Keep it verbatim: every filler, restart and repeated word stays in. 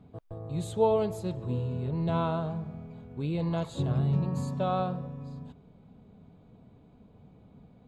You swore and said we are not, we are not shining stars.